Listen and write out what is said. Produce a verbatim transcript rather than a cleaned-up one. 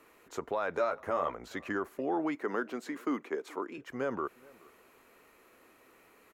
Supply dot com and secure four-week emergency food kits for each member.